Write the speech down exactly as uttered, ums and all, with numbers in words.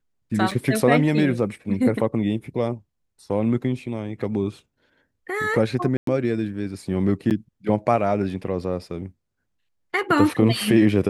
Tem Só vezes que eu no fico seu só na minha mesmo, cantinho. sabe? Tipo, não quero falar com ninguém, fico lá, só no meu cantinho lá, e acabou. O que eu acho que também a maioria das vezes, assim, eu meio que deu uma parada de entrosar, sabe? É Eu tô bom ficando também. feio já,